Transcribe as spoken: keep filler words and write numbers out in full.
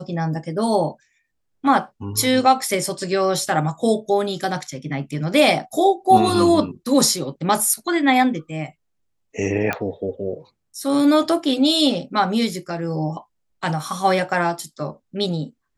時なんだけど、まあ、中学生卒業したら、まあ、高校に行かなくちゃいけないっていうので、高校をどうしようって、まずそこで悩んでて。ええー、ほうほうほう。その時に、まあ、ミュージカルを、あの、母親からちょっと見に